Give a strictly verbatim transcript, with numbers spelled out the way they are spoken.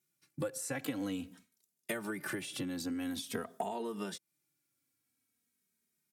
But secondly, every Christian is a minister. All of us